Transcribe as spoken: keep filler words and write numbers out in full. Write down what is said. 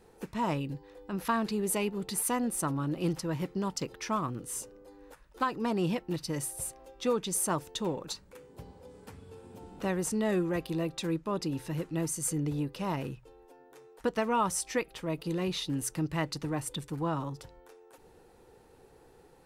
the pain and found he was able to send someone into a hypnotic trance. Like many hypnotists, George is self-taught. There is no regulatory body for hypnosis in the U K, but there are strict regulations compared to the rest of the world.